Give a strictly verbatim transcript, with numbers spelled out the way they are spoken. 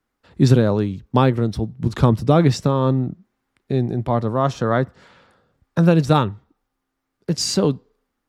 Israeli migrants would, would come to Dagestan in, in part of Russia, right? And then it's done. It's so